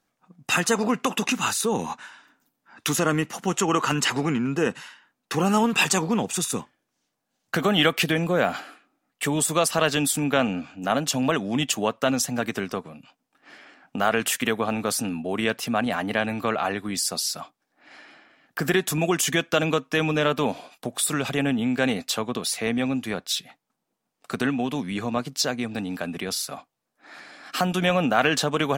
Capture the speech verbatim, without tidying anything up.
발자국을 똑똑히 봤어. 두 사람이 폭포 쪽으로 간 자국은 있는데 돌아 나온 발자국은 없었어. 그건 이렇게 된 거야. 교수가 사라진 순간 나는 정말 운이 좋았다는 생각이 들더군. 나를 죽이려고 한 것은 모리아티만이 아니라는 걸 알고 있었어. 그들의 두목을 죽였다는 것 때문에라도 복수를 하려는 인간이 적어도 세 명은 되었지. 그들 모두 위험하기 짝이 없는 인간들이었어. 한두 명은 나를 잡으려고